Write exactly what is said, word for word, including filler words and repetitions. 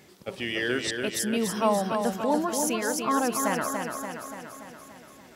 A few years. Its new home, the former Sears Auto Center.